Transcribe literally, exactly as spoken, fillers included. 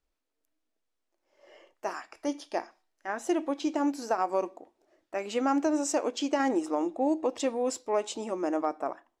Tak, teďka já si dopočítám tu závorku. Takže mám tam zase odčítání zlomků, potřebuju společného jmenovatele.